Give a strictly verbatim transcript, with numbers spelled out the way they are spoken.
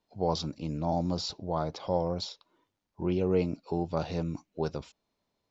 was an enormous white horse rearing over him with a